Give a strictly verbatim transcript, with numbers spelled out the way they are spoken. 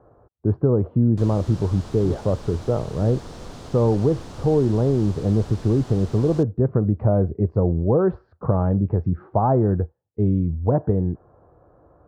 there's still a huge amount of people who say yeah. fuck Chris Brown, right? So with Tory Lanez and this situation, it's a little bit different because it's a worse crime because he fired a weapon